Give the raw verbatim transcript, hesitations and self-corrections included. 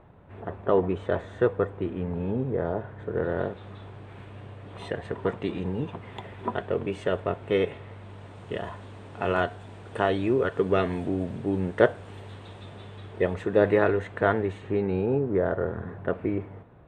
atau bisa seperti ini ya saudara, bisa seperti ini atau bisa pakai ya alat kayu atau bambu buntet yang sudah dihaluskan di sini biar, tapi